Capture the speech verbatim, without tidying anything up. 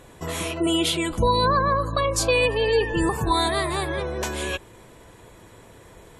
你是过换去换。